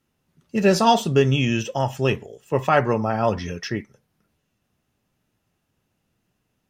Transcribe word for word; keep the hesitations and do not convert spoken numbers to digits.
It has also been used off-label for fibromyalgia treatment.